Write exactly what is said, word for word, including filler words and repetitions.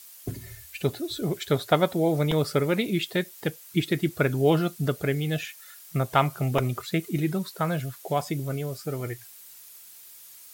Ще, ще оставят Low Vanilla сървъри и ще, те, и ще ти предложат да преминеш натам към Burning Crusade или да останеш в Classic Vanilla сървърите.